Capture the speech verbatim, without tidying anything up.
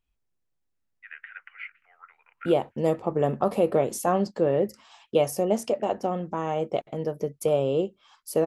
you know, kind of push it forward a little bit. Yeah, no problem. Okay, great. Sounds good. Yeah, so let's get that done by the end of the day. So